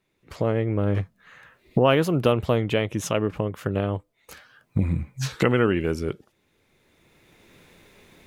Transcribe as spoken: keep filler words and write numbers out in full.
playing my. Well, I guess I'm done playing janky Cyberpunk for now. Mm-hmm. I'm gonna revisit.